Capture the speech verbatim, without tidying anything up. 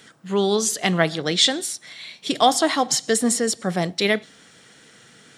rules and regulations. He also helps businesses prevent data